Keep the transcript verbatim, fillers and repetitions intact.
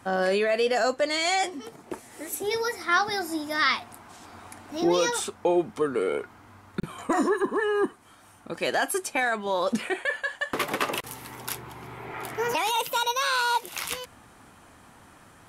Uh, you ready to open it? Let's see what Hot Wheels you got. Maybe Let's have... open it. Okay, that's a terrible... Now we gotta set it up!